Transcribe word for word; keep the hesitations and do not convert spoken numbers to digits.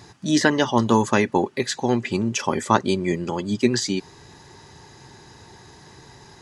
醫生一看到肺部 X 光片才發現原來已經是